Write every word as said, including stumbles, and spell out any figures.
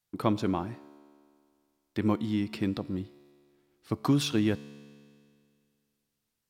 Kom til mig. Det må I ikke hindre dem i. For Guds rige er